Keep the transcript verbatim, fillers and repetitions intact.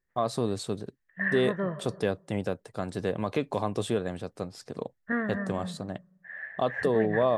あ、そうです、そうです。なるほで、ちょっとど。やってみたって感じで、まあ結構半年ぐらいでやめちゃったんですけど、うんやってうんうん。ましたね。あすごいとは、